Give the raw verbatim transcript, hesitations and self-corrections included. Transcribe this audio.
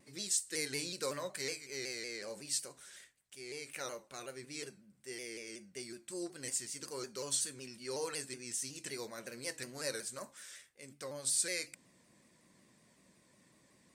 visto e leído, ¿no? Que eh, ho visto que, claro, para vivir de, de YouTube necesito como doce millones de visitas. Digo, madre mía, te mueres, ¿no? Entonces...